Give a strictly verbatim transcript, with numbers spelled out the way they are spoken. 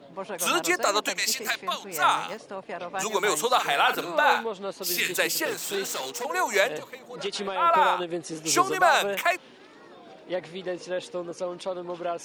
直接打到对面心态爆炸。如果没有抽到海拉怎么办？现在限时首充六元就可以获得海拉了，兄弟们开！Jak widać zresztą na załączonym obrazku.